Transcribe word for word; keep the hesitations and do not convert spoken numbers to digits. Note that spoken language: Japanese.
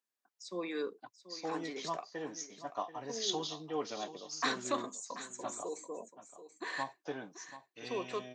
そういう、そういう感じでした。そういう決まってるんですね。なんか、あれです、精進料理じゃないけど、そういう、そうそうそうそう。なんか、決まってるんですね。そう、ちょっ